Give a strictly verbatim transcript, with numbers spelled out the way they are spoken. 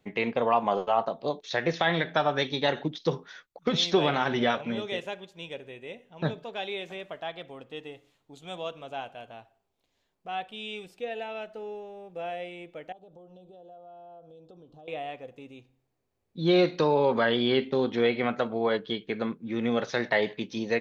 Maintain कर, बड़ा मजा आता, तो सेटिस्फाइंग लगता था देख के यार कुछ तो कुछ नहीं तो भाई, बना नहीं लिया हम आपने लोग इसे। ऐसा कुछ नहीं करते थे। हम लोग तो खाली ऐसे पटाखे फोड़ते थे, उसमें बहुत मज़ा आता था। बाकी उसके अलावा तो भाई पटाखे फोड़ने के अलावा मेन तो मिठाई आया करती थी। ये तो भाई, ये तो जो है कि मतलब वो है कि एक एकदम यूनिवर्सल टाइप की चीज है